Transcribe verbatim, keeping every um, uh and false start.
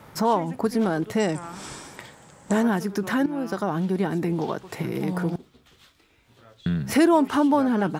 그래서 코지마한테 나는 아직도 탈모 여자가 완결이 안 된 것 같아. 그럼 음. 새로운 판본을 하나